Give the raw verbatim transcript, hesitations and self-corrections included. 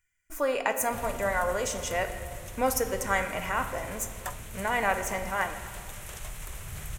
Hopefully, at some point during our relationship, most of the time it happens, nine out of ten times,